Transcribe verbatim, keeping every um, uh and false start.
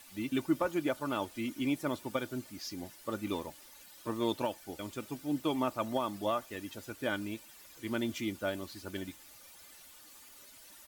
l'equipaggio di astronauti iniziano a scopare tantissimo fra di loro, proprio troppo. A un certo punto Mata Mwambwa, che ha diciassette anni, rimane incinta e non si sa bene di